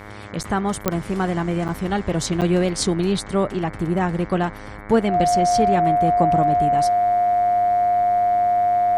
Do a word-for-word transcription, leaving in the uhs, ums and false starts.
Estamos por encima de la media nacional, pero si no llueve, el suministro y la actividad agrícola pueden verse seriamente comprometidas.